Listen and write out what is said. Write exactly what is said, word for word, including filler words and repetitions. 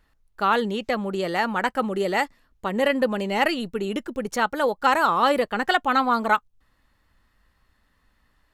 கால் நீட்ட முடியல, மடக்க முடியல, பன்னிரண்டு மணி நேரம் இப்படி இடுக்கு பிடிச்சாப்ல உட்கார ஆயிரக்கணக்குல பணம் வாங்குறான்.